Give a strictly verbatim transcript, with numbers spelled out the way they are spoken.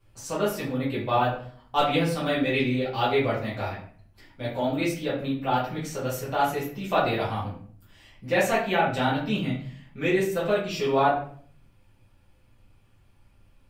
सदस्य होने के बाद अब यह समय मेरे लिए आगे बढ़ने का है। मैं कांग्रेस की अपनी प्राथमिक सदस्यता से इस्तीफा दे रहा हूं। जैसा कि आप जानती हैं, मेरे सफर की शुरुआत